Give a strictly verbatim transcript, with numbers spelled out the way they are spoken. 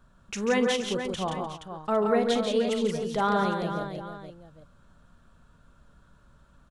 drenched with tar. Our wretched age was dying of it.